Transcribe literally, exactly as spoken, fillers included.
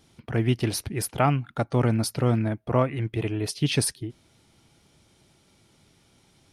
правительств и стран, которые настроены проимпериалистически